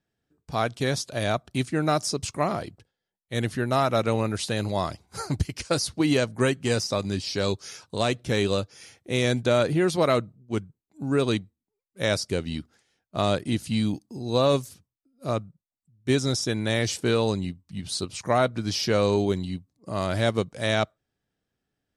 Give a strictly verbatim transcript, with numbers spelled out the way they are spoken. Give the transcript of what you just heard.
podcast app if you're not subscribed. And if you're not, I don't understand why, because we have great guests on this show like Kayla. And uh, here's what I would really ask of you. Uh, if you love uh, business in Nashville and you, you subscribe to the show and you uh, have an app